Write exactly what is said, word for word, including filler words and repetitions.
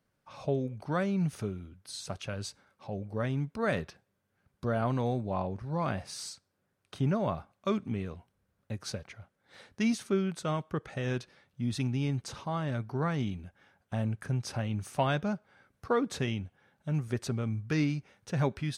whole grain foods such as whole grain bread, brown or wild rice, quinoa, oatmeal, et cetera. These foods are prepared using the entire grain and contain fibre, protein and vitamin B to help you